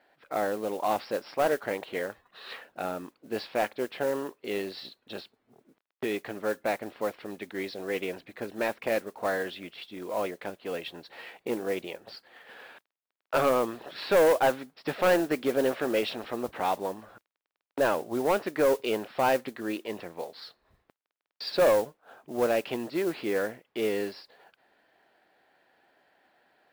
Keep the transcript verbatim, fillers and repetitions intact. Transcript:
our little offset slider crank here, um, this factor term is just to convert back and forth from degrees and radians, because MathCAD requires you to do all your calculations in radians. Um, so I've defined the given information from the problem. Now, we want to go in five degree intervals. So what I can do here is